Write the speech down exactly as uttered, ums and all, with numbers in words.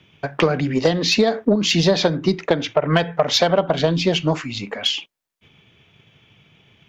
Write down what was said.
La clarividència, un sisè sentit que ens permet percebre presències no físiques.